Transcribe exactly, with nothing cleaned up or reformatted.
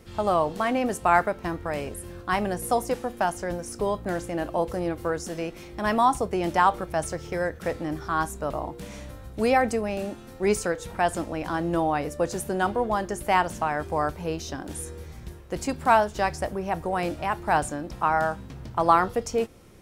Hello, my name is Barbara Pempraise. I'm an associate professor in the School of Nursing at Oakland University, and I'm also the endowed professor here at Crittenden Hospital. We are doing research presently on noise, which is the number one dissatisfier for our patients. The two projects that we have going at present are alarm fatigue